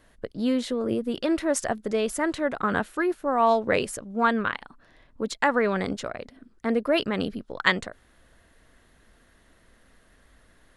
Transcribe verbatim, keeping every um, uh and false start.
but usually the interest of the day centered on a free-for-all race of one mile, which everyone enjoyed, and a great many people entered.